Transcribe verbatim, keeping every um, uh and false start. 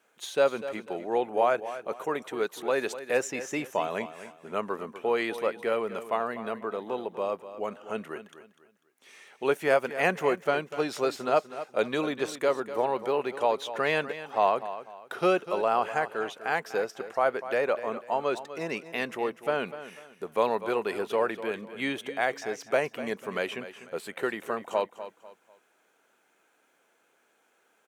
seven people worldwide, according to its latest S E C filing. The number of employees let go in the firing numbered a little above one hundred. Well, if you have an Android phone, please listen up. A newly discovered vulnerability called StrandHog could allow hackers access to private data on almost any Android phone. The vulnerability has already been used to access banking information. A security firm called